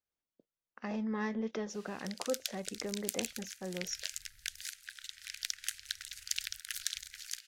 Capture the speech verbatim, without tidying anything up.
Einmal litt er sogar an kurzzeitigem Gedächtnisverlust.